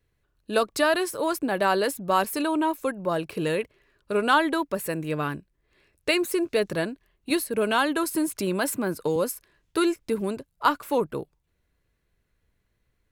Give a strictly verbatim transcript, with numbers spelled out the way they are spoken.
لۄکچارس اوس نڈالس Barcelona fit بال کھلٲڑۍ رونالڈو پسند یِوان۔ تٔمۍ سٕنٛدۍ پیٔترن یُس رونالڈو سنٛز ٹیمس منٛز اوس تُلۍ تہنٛد اکھ فوٹو۔